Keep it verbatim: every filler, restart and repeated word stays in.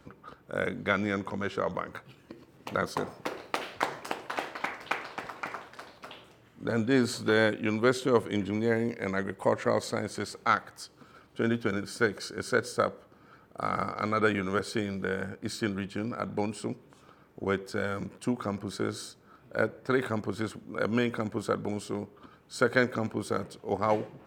uh, Ghanaian Commercial Bank. That's it. Then this is the University of Engineering and Agricultural Sciences Act twenty twenty-six. It sets up uh, another university in the Eastern region at Bonsu with um, two campuses, uh, three campuses, a main campus at Bonsu, second campus at Ohau,